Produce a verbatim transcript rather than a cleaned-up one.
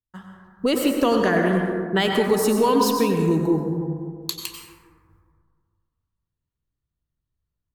wey fit turn garri, na Ikogosi warm spring you go go.